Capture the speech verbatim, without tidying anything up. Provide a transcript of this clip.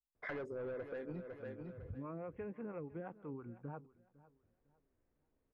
حاجه صغيره، فاهمني فاهمني. ما كده كده لو بعته والذهب